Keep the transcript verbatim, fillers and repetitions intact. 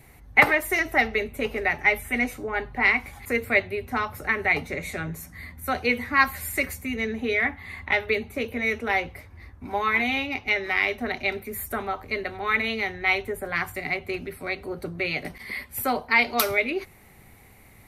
Ever since I've been taking that, I finished one pack. It's for detox and digestions. So it has sixteen in here. I've been taking it like morning and night on an empty stomach in the morning, and night is the last thing I take before I go to bed. So I already